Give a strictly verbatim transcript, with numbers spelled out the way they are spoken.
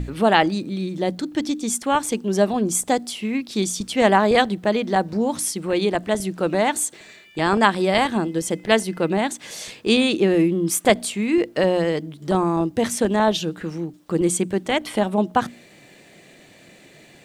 Voilà, li, li, la toute petite histoire, c'est que nous avons une statue qui est située à l'arrière du Palais de la Bourse. Si vous voyez la place du Commerce, il y a un arrière de cette place du Commerce et euh, une statue euh, d'un personnage que vous connaissez peut-être, fervent partisane